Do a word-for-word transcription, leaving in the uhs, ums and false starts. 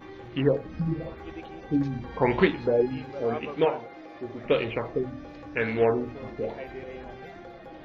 It had concrete barriers and ignored the digital instructions and warning support.